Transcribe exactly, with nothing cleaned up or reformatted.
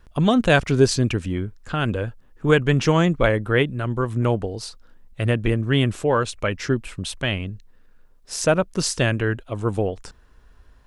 A month after this interview, Kanda, who had been joined by a great number of nobles and had been reinforced by troops from Spain, set up the standard of revolt.